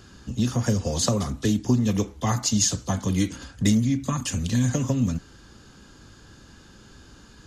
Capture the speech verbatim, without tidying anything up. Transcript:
以及係何秀蘭被判入獄八至十八個月，年逾八旬嘅香港民